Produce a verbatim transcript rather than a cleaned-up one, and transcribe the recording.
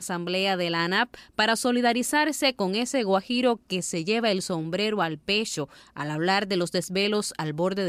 asamblea de la ANAP para solidarizarse con ese guajiro que se lleva el sombrero al pecho al hablar de los desvelos al borde de